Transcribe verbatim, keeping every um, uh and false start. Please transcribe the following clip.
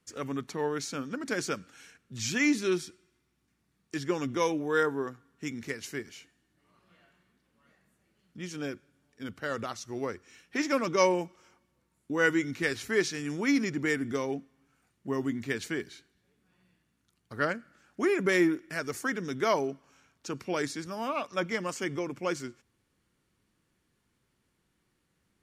of a notorious sinner. Let me tell you something. Jesus is going to go wherever he can catch fish. Using that in a paradoxical way. He's going to go wherever he can catch fish, and we need to be able to go where we can catch fish. Okay? We need to be able to have the freedom to go to places. Now, again, when I say go to places,